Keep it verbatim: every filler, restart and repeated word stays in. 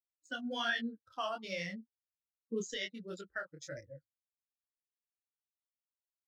someone called in who said he was a perpetrator.